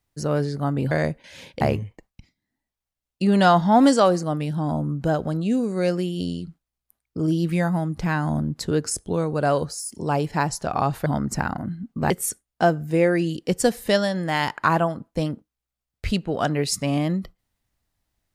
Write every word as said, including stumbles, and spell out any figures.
It's always just going to be her. Like, mm. you know, home is always going to be home. But when you really leave your hometown to explore what else life has to offer hometown, like, it's a very, it's a feeling that I don't think people understand.